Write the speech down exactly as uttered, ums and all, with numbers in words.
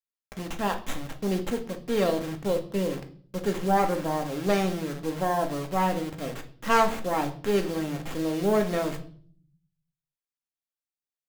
contraption when he took the field in full speed, with his water bottle, lanyard, revolver, riding case, housewife, big lamps, and the Lord knows